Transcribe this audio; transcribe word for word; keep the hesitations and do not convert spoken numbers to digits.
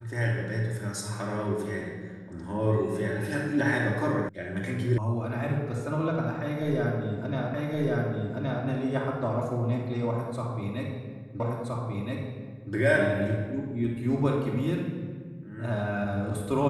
فيها غابات وفيها صحراء وفيها أنهار وفيها فيها كل حاجة، قارة يعني مكان كبير. ما هو أنا عارف، بس أنا أقول لك على حاجة يعني أنا يعني أنا أنا ليّا حد أعرفه هناك، ليّا واحد صاحبي هناك، واحد صاحبي هناك بجد. آآ يوتيو يوتيوبر كبير، إمم. آآ أسترالي.